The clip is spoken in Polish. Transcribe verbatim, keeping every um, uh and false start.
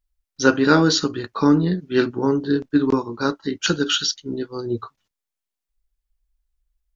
Zabierały sobie konie, wielbłądy, bydło rogate i przede wszystkim niewolników.